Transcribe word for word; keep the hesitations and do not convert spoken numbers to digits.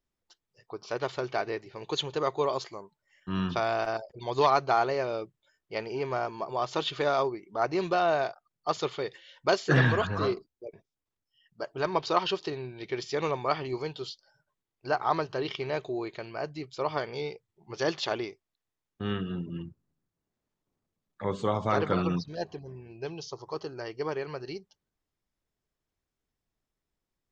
كنت ساعتها في ثالثه اعدادي، فما كنتش متابع كوره اصلا. امم. فالموضوع عدى عليا، يعني ايه، ما ما ما اثرش فيا قوي. بعدين بقى اثر فيا، بس لما رحت ب- لما بصراحه شفت ان كريستيانو لما راح اليوفنتوس، لا عمل تاريخ هناك وكان مأدي بصراحه، يعني ايه، ما زعلتش عليه. امم. هو الصراحة انت فعلا عارف برضه، انا كان. سمعت من ضمن الصفقات اللي هيجيبها ريال مدريد،